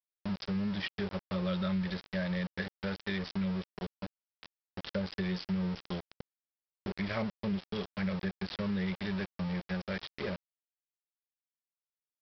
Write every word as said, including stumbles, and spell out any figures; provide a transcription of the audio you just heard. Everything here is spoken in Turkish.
insanın düştüğü hatalardan birisi. Yani rehber seviyesi ne olursa olsun, sosyal seviyesi ne olursa olsun. Bu ilham konusu hani o depresyonla ilgili de konuyu biraz açtı ya.